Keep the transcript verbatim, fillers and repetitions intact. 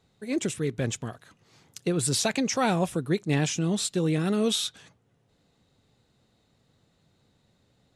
interest rate benchmark. It was the second trial for Greek national Stylianos